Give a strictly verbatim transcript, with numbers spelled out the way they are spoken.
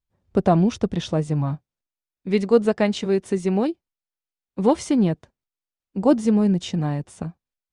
Потому что пришла зима. Ведь год заканчивается зимой? Вовсе нет. Год зимой начинается.